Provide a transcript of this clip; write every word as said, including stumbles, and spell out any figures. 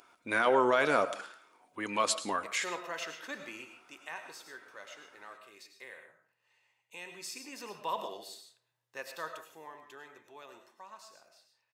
Now we're right up. We must march. External pressure could be the atmospheric pressure, in our case air, and we see these little bubbles that start to form during the boiling process.